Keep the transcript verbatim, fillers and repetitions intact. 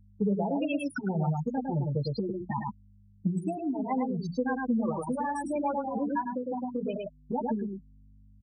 で、ダルビッシュの姿をしていた。にせんななねんしちがつの早稲田大学監督で約